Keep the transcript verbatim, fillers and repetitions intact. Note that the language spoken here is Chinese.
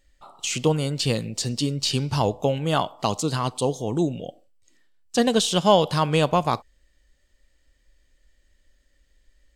许多年前曾经勤跑公庙，导致他走火入魔。在那个时候他没有办法